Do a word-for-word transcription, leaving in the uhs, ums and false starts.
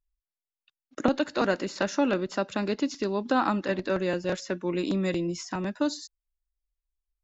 პროტექტორატის საშუალებით საფრანგეთი ცდილობდა ამ ტერიტორიაზე არსებული იმერინის სამეფოს